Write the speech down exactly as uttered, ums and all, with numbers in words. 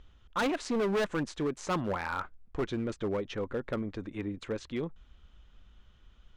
I have seen a reference to it somewhere, put in Mister Whitechoker, coming to the idiot's rescue.